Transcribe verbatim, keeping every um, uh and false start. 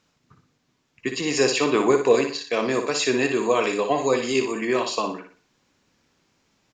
L'utilisation de waypoints permet aux passionnés de voir les grands voiliers évoluer ensemble.